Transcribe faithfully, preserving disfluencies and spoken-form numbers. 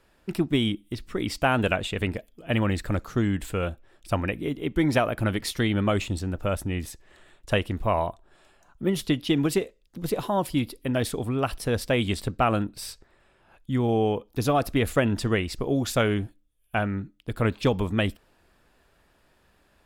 I think it'll be, it's pretty standard actually. I think anyone who's kind of crewed for someone, it, it brings out that kind of extreme emotions in the person who's taking part. I'm interested, Jim, was it was it hard for you to, in those sort of latter stages to balance your desire to be a friend to Reece, but also um, the kind of job of making